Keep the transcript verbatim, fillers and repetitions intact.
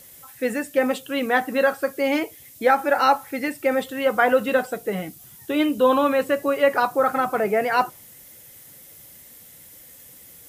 Physics, chemistry, math भी रख सकते हैं, या फिर आप फिजिक्स, केमिस्ट्री या बायोलॉजी रख सकते हैं। तो इन दोनों में से कोई एक आपको रखना पड़ेगा, यानी आप